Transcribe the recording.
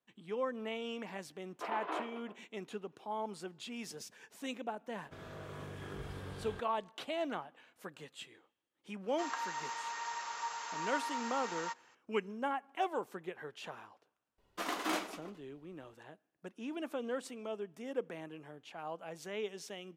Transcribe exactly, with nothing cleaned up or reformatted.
Your name has been tattooed into the palms of Jesus. Think about that. So God cannot forget you. He won't forget you. A nursing mother would not ever forget her child. Some do, we know that. But even if a nursing mother did abandon her child, Isaiah is saying